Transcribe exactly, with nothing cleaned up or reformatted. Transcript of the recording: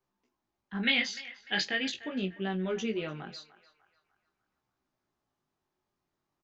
A més, està disponible en molts idiomes.